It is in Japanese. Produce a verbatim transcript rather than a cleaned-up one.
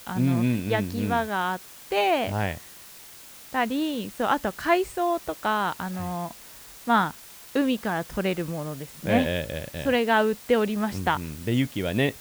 あの、うんうんうんうん、焼き場があって、はい、たりそうあと海藻とかあの、はい、まあ海から取れるものですね、えーえー、それが売っておりました、うんうん、で雪はね